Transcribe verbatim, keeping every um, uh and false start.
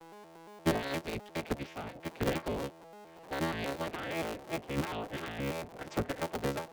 And I think it could be fun. It could be cool. And I, like, I, it came out, and I, I took a couple days off.